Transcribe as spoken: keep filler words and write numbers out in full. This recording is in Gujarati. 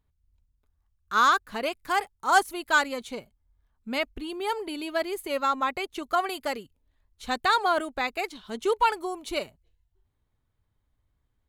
આ ખરેખર અસ્વીકાર્ય છે! મેં પ્રીમિયમ ડિલિવરી સેવા માટે ચૂકવણી કરી, છતાં મારું પેકેજ હજુ પણ ગુમ છે!